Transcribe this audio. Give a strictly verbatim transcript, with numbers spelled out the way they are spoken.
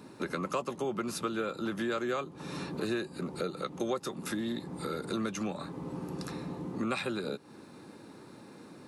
لكن نقاط القوة بالنسبة لفياريال هي قوتهم في المجموعة من ناحية